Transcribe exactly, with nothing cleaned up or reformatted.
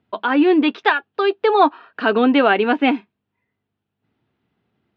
歩んできたと言っても過言ではありません。